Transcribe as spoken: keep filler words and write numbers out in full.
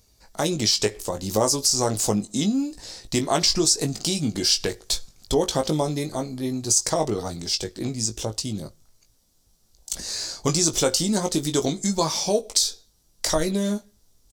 eingesteckt war. Die war sozusagen von innen dem Anschluss entgegengesteckt. Dort hatte man den, den, das Kabel reingesteckt, in diese Platine. Und diese Platine hatte wiederum überhaupt keine